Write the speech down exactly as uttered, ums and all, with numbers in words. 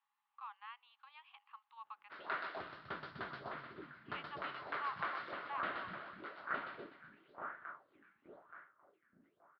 ก่อนหน้านี้ก็ยังเห็นทำตัวปกติใครจะไม่รู้หรอกว่าเขาคิดแบบนั้น